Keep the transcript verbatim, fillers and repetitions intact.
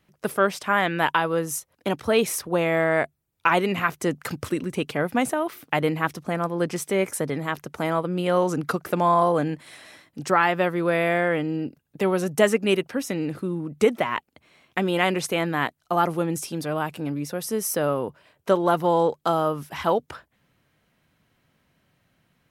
the first time that I was in a place where I didn't have to completely take care of myself. I didn't have to plan all the logistics. I didn't have to plan all the meals and cook them all and drive everywhere. And there was a designated person who did that. I mean, I understand that a lot of women's teams are lacking in resources, so the level of help